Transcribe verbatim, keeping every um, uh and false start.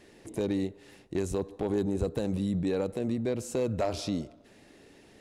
který je zodpovědný za ten výběr a ten výběr se daří.